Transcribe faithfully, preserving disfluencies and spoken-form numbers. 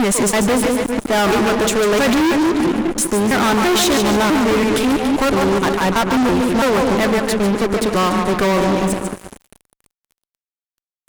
This is my business. Tell me what this relates to. These are on my ship and not very cute. Or I believe no one can ever explain it to God. The goal is